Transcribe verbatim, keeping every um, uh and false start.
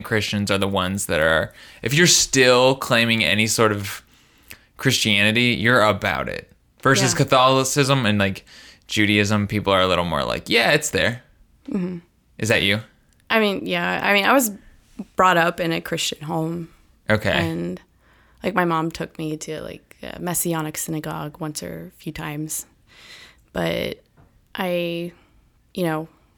Christians are the ones that are, if you're still claiming any sort of Christianity, you're about it. Versus yeah. Catholicism and like Judaism, people are a little more like, yeah, it's there. Mm-hmm. Is that you? I mean, yeah. I mean, I was brought up in a Christian home. Okay. And like my mom took me to like a Messianic synagogue once or a few times. But I, you know,